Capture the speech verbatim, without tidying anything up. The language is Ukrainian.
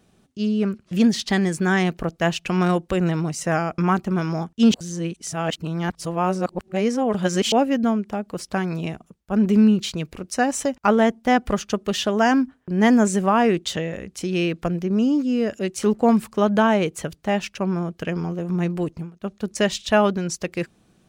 І він ще не знає про те, що ми опинимося, матимемо інші зіснення з ковідом, так, останні пандемічні процеси, але те, про що пише Лем, не називаючи цієї пандемії, цілком вкладається в те, що ми отримали в майбутньому. Тобто це ще один з таких